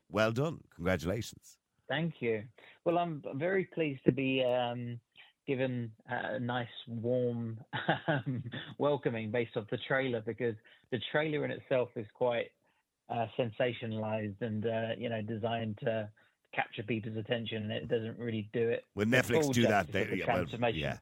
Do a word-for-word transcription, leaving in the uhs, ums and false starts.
well done. Congratulations. Thank you. Well, I'm very pleased to be um, given a nice, warm um, welcoming based off the trailer, because the trailer in itself is quite uh, sensationalized and, uh, you know, designed to capture people's attention, and it doesn't really do it. Well, Netflix do that. They, the yeah, well, yeah,